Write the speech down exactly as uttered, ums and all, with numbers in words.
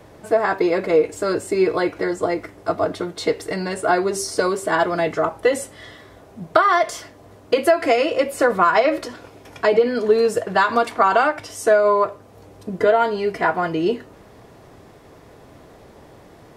So happy. Okay, so see, like there's like a bunch of chips in this. I was so sad when I dropped this, but it's okay, it survived. I didn't lose that much product, so good on you, Kat Von D.